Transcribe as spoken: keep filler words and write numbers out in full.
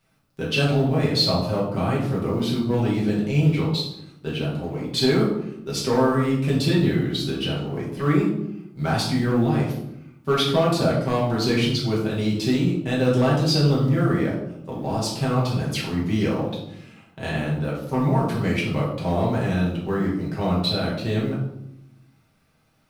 The Gentle Way, a self-help guide for those who believe in angels. The Gentle Way two, the story continues. The Gentle Way three, master your life. First contact, conversations with an E T, and Atlantis and Lemuria, the lost countenance revealed. And uh, for more information about Tom and where you can contact him,